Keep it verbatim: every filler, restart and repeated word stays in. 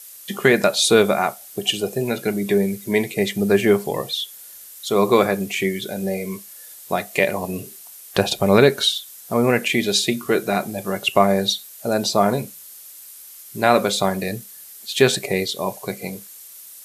to create that server app, which is the thing that's going to be doing the communication with Azure for us. So I'll go ahead and choose a name like Get On Desktop Analytics, and we want to choose a secret that never expires, and then sign in. Now that we're signed in, it's just a case of clicking